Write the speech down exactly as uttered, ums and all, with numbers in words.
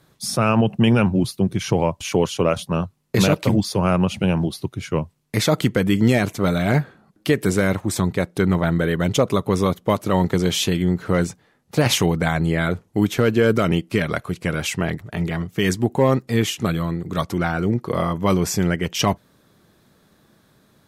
számot még nem húztunk ki soha sorsolásnál. És mert aki... a huszonhármas még nem húztuk ki soha. És aki pedig nyert vele, kétezer-huszonkettő novemberében csatlakozott Patreon közösségünkhöz, Tresó Dániel. Úgyhogy Dani, kérlek, hogy keress meg engem Facebookon, és nagyon gratulálunk. A, valószínűleg egy csap